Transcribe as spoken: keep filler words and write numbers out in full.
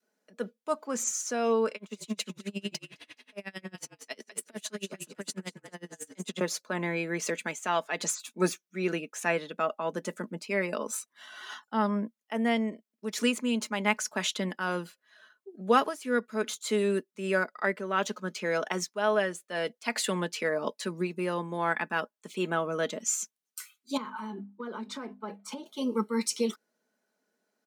the book was so interesting to read, and especially as a person that does interdisciplinary research myself, I just was really excited about all the different materials. Um, and then, which leads me into my next question of, what was your approach to the archaeological material as well as the textual material to reveal more about the female religious? Yeah, um, well, I tried by taking Roberta Gilchrist